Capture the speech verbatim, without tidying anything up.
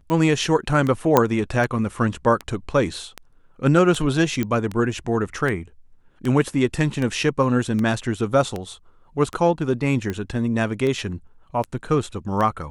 Only a short time before the attack on the French bark took place, a notice was issued by the British Board of Trade, in which the attention of ship owners and masters of vessels was called to the dangers attending navigation off the coast of Morocco.